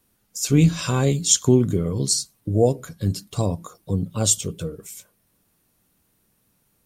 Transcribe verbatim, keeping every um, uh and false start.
Three high school girls walk and talk on AstroTurf.